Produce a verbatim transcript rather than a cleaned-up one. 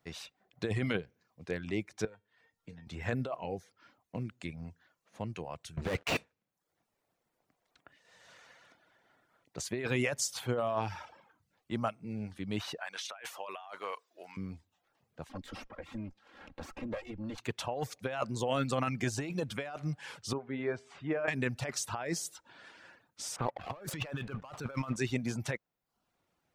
ich der Himmel. Und er legte ihnen die Hände auf und ging von dort weg. Das wäre jetzt für jemanden wie mich eine Steilvorlage, um davon zu sprechen, dass Kinder eben nicht getauft werden sollen, sondern gesegnet werden, so wie es hier in dem Text heißt. Es ist häufig eine Debatte, wenn man sich in diesen Text